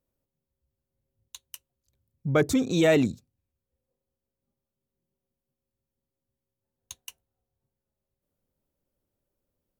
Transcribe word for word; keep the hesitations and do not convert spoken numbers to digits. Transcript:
Batun iyali.